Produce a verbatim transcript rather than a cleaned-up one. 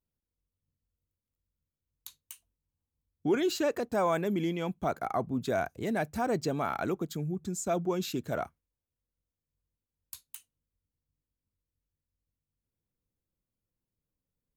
Wurin shaƙatawa na Millennium Park a Abuja yana tara jama'a a lokacin hutun sabuwar shekara.